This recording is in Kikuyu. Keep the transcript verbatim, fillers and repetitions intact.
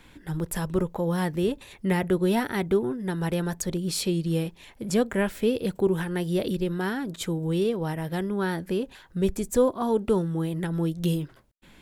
na mũtambũrũko wa thĩ na ndũgũ ya andũ na marĩa matũrigicĩirie. Geography ĩkuruhanagia irĩma, njũĩ, waraganu wa thĩ, mĩtitũ o ũndũ ũmwe na mũingĩ.